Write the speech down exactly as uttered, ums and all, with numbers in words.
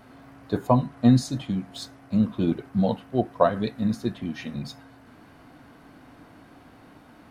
Defunct institutes include multiple private institutions.